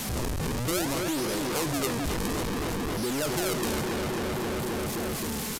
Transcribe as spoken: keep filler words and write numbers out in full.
della